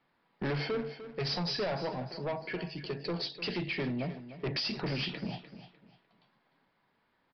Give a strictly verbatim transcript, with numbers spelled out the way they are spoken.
Le feu est censé avoir un pouvoir purificateur spirituellement et psychologiquement.